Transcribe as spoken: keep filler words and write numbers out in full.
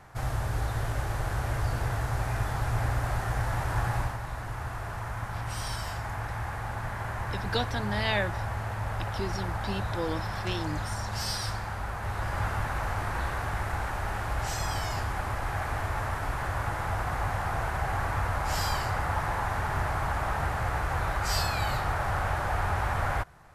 You've got a nerve accusing people of things.